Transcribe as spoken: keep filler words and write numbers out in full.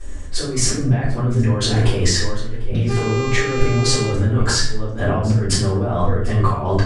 So we swing back one of the doors in the case, gave the little chirruping whistle of the Nooks that all birds know well, and called,